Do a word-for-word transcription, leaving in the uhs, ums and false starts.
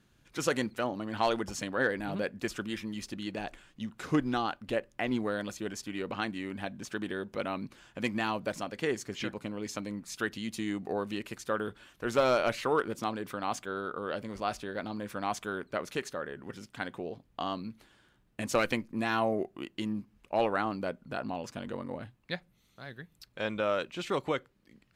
Just like in film, I mean, Hollywood's the same way right now, mm-hmm. that distribution used to be that you could not get anywhere unless you had a studio behind you and had a distributor. But um, I think now that's not the case because sure. people can release something straight to YouTube or via Kickstarter. There's a, a short that's nominated for an Oscar, or I think it was last year, got nominated for an Oscar that was Kickstarted, which is kind of cool. Um, and so I think now in all around that, that model is kind of going away. Yeah, I agree. And uh, just real quick,